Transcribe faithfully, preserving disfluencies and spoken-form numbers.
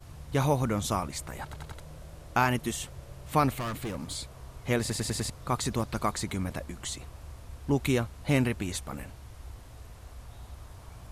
ja hohdon saalistajat. Äänitys Funfarm Films, Helsinki kaksituhattakaksikymmentäyksi. Lukija Henri Piispanen.